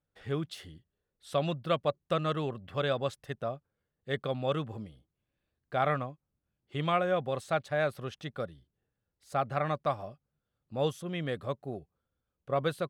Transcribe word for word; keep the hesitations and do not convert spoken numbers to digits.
ହେଉଛି ସମୁଦ୍ର ପତ୍ତନରୁ ଉର୍ଦ୍ଧ୍ୱରେ ଅବସ୍ଥିତ ଏକ ମରୁଭୂମି, କାରଣ ହିମାଳୟ ବର୍ଷାଛାୟା ସୃଷ୍ଟି କରି ସାଧାରଣତଃ ମୌସୁମୀ ମେଘକୁ ପ୍ରବେଶ